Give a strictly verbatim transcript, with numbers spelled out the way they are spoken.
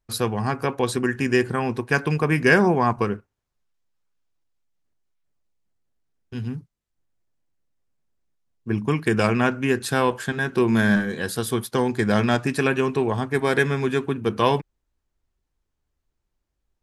सब वहां का पॉसिबिलिटी देख रहा हूँ। तो क्या तुम कभी गए हो वहां पर? हम्म। बिल्कुल, केदारनाथ भी अच्छा ऑप्शन है। तो मैं ऐसा सोचता हूँ केदारनाथ ही चला जाऊं। तो वहां के बारे में मुझे कुछ बताओ।